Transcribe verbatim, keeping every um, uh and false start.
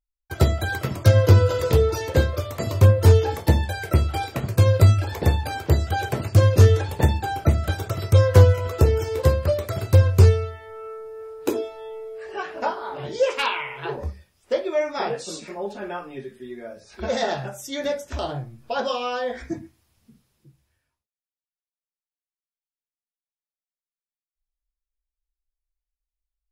Thank you very much. Some, some old-time mountain music for you guys. Yeah, see you next time. Bye-bye.